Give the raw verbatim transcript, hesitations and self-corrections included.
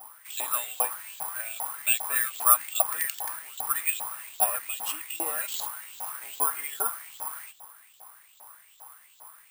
See the light uh, back there from up there. Looks pretty good. I have my G P S over here.